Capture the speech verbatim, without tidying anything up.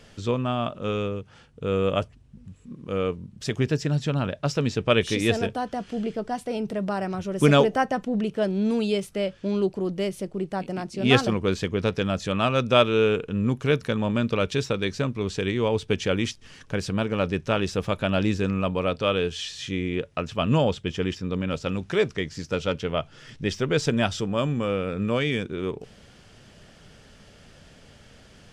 zona uh, uh, a uh, securității naționale. Asta mi se pare că și este... sănătatea publică, că asta e întrebarea majoră. Până... Securitatea publică nu este un lucru de securitate națională? Este un lucru de securitate națională, dar nu cred că în momentul acesta, de exemplu, S R I-ul au specialiști care să meargă la detalii, să facă analize în laboratoare și altceva. Nu au specialiști în domeniul ăsta. Nu cred că există așa ceva. Deci trebuie să ne asumăm noi